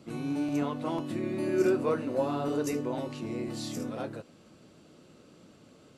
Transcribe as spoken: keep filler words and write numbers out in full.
Et entends-tu le vol noir des banquiers sur la côte?